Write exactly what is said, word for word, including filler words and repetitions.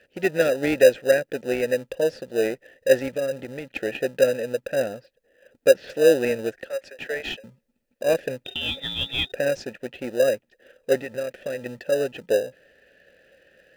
He did not read as rapidly and impulsively as Ivan Dmitritch had done in the past, but slowly and with concentration, often pausing on each passage which he liked or did not find intelligible.